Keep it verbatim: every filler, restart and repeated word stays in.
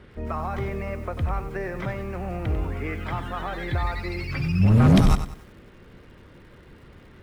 तारे ने पसंद मैनू हेठा सहारे ला दे।